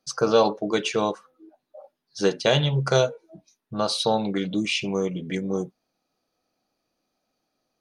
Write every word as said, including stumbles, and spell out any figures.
– сказал Пугачев, – затянем-ка на сон грядущий мою любимую